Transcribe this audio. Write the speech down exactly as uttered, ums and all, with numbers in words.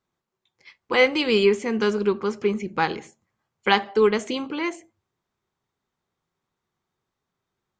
Pueden dividirse en dos grupos principales: fracturas simples